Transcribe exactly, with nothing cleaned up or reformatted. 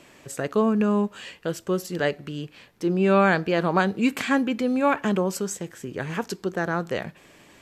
It's like, oh no, you're supposed to like be demure and be at home. And you can be demure and also sexy. I have to put that out there.